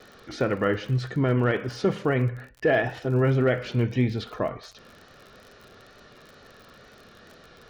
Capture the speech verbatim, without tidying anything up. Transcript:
celebrations commemorate the suffering, death and resurrection of Jesus Christ.